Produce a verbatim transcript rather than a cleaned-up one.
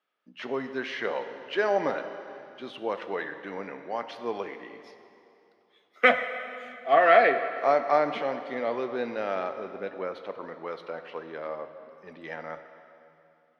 Enjoy the show. Gentlemen, just watch what you're doing and watch the ladies. All right. I'm, I'm Sean Kuhn. I live in uh, the Midwest, upper Midwest, actually, uh, Indiana.